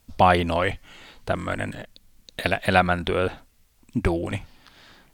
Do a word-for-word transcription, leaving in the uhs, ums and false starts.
painoi tämmöinen el- elämäntyö duuni.